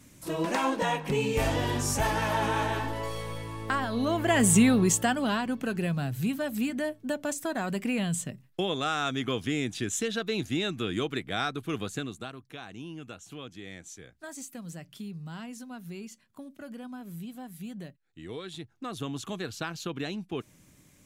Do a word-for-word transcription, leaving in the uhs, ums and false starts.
Coral da Criança. Alô Brasil, está no ar o programa Viva a Vida da Pastoral da Criança. Olá, amigo ouvinte, seja bem-vindo e obrigado por você nos dar o carinho da sua audiência. Nós estamos aqui mais uma vez com o programa Viva a Vida. E hoje nós vamos conversar sobre a importância